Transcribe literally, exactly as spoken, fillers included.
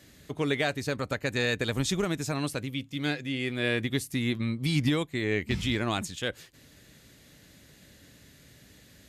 collegati, sempre attaccati ai telefoni, sicuramente saranno stati vittime di, di questi video che, che girano, anzi c'è